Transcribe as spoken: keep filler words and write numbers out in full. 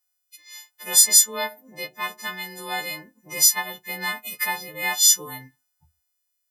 Prozesuak departamenduaren desagerpena ekarri behar zuen.